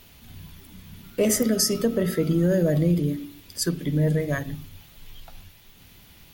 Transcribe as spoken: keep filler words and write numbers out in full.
Es el osito preferido de Valeria, su primer regalo.